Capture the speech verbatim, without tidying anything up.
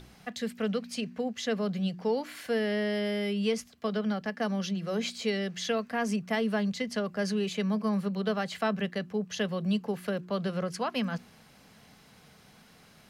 Czy w produkcji półprzewodników jest podobno taka możliwość? Przy okazji Tajwańczycy, okazuje się, mogą wybudować fabrykę półprzewodników pod Wrocławiem.